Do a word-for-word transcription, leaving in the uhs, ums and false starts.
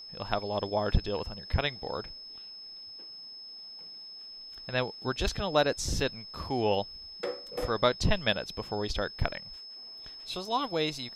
you'll have a lot of wire to deal with on your cutting board. And then we're just going to let it sit and cool for about ten minutes before we start cutting. So there's a lot of ways you